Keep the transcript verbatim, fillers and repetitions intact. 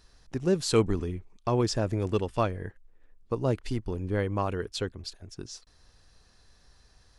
They lived soberly, always having a little fire, but like people in very moderate circumstances.